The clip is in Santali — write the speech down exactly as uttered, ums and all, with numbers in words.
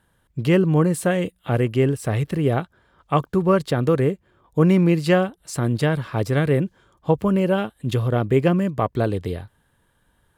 ᱜᱮᱞᱢᱚᱲᱮᱥᱟᱭ ᱟᱨᱮᱜᱮᱞ ᱥᱟᱹᱦᱤᱛ ᱨᱮᱭᱟᱜ ᱚᱠᱴᱳᱵᱚᱨ ᱪᱟᱸᱫᱳ ᱨᱮ ᱩᱱᱤ ᱢᱤᱨᱡᱟ ᱥᱟᱱᱡᱟᱨ ᱦᱟᱡᱽᱨᱟ ᱨᱮᱱ ᱦᱚᱯᱚᱱ ᱮᱨᱟ ᱡᱳᱦᱨᱟ ᱵᱮᱜᱚᱢᱮ ᱵᱟᱯᱞᱟ ᱞᱮᱫᱮᱭᱟ ᱾